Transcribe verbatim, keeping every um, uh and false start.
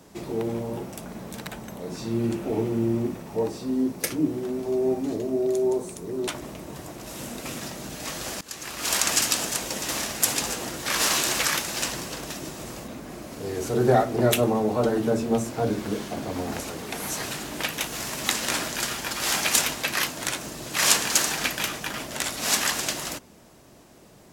それでは皆様お祓いいたします。軽く頭を下げてください。